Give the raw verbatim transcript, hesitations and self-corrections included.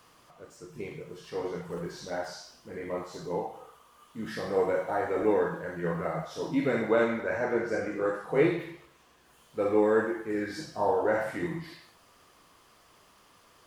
That's the theme that was chosen for this Mass many months ago. You shall know that I, the Lord, am your God. So even when the heavens and the earth quake, the Lord is our refuge.